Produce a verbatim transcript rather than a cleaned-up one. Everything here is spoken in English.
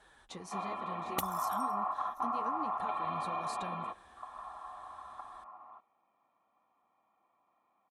had evidently once hung, and the only coverings were the stone